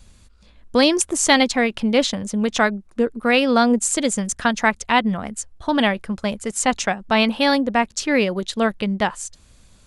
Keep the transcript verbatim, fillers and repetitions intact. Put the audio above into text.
blames the sanitary conditions in which our gray-lunged citizens contract adenoids, pulmonary complaints, et cetera by inhaling the bacteria which lurk in dust.